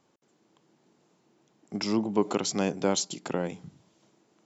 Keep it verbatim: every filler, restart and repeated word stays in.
джубга краснодарский край